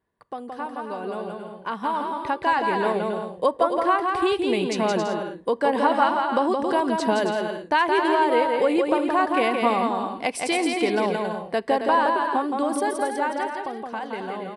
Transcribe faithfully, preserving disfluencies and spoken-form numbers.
पंखा मंगौलहुँ आ हम ठका गेलहुँ। ओ पंखा ठीक नहि छल, ओकर हवा बहुत कम छल, ताहि दुआरे ओहि पंखाकेँ हम एक्सचेंज केलहुँ। तकर बाद हम दोसर बजाजक पंखा लेलहुँ।